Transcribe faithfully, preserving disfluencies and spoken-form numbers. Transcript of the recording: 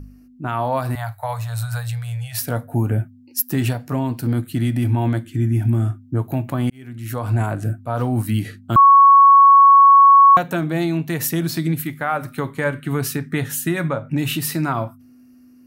na ordem a qual Jesus administra a cura. Esteja pronto, meu querido irmão, minha querida irmã, meu companheiro de jornada, para ouvir. Há também um terceiro significado que eu quero que você perceba neste sinal.